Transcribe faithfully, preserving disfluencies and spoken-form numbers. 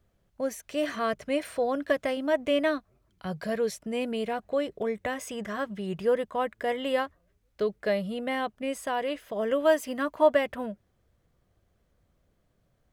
उसके हाथ में फ़ोन कतई मत देना। अगर उसने मेरा कोई उल्टा सीधा वीडियो रिकॉर्ड कर लिया, तो कहीं मैं अपने सारे फॉलोवर्स ही न खो बैठूँ।